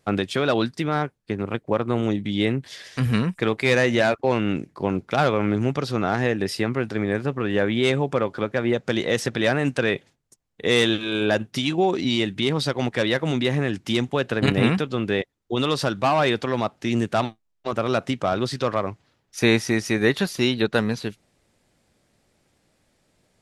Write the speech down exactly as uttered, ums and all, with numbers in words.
De hecho, la última, que no recuerdo muy bien, Ujú. creo que era ya con, con claro, con el mismo personaje, el de siempre, el Terminator, pero ya viejo, pero creo que había pele- eh, se peleaban entre el antiguo y el viejo, o sea, como que había como un viaje en el tiempo de Ujú. Terminator donde uno lo salvaba y otro lo mataba, intentaba matar a la tipa, algo así todo raro. Sí, sí, sí. De hecho, sí, yo también soy